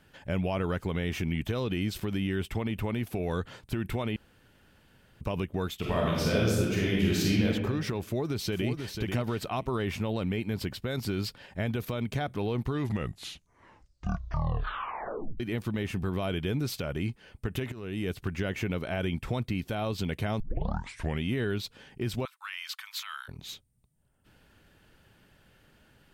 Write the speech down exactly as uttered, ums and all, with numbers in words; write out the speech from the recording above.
and water reclamation utilities for the years twenty twenty-four through twenty. Public Works Department says the change is seen as crucial for the city, for the city to cover its operational and maintenance expenses and to fund capital improvements. The information provided in the study, particularly its projection of adding twenty thousand accounts in twenty years, is what raised concerns.